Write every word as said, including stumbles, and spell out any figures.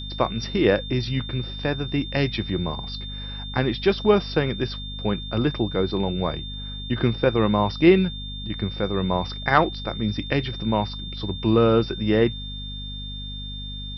buttons here is you can feather the edge of your mask, and it's just worth saying at this point a little goes a long way. You can feather a mask in, you can feather a mask out. That means the edge of the mask sort of blurs at the edge.